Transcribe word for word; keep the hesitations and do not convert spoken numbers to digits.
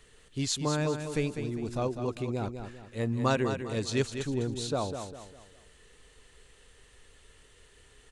He smiled faintly without looking up, and muttered as if to himself,